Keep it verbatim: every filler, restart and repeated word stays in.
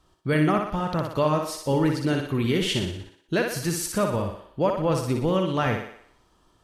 were not part of God's original creation. Let's discover what was the world like